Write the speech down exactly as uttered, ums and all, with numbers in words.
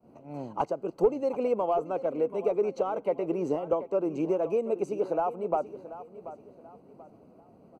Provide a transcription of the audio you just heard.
अच्छा, फिर थोड़ी देर के लिए मवाजना कर लेते हैं कि अगर ये चार कैटेगरीज हैं, डॉक्टर, इंजीनियर, अगेन मैं किसी के खिलाफ नहीं बात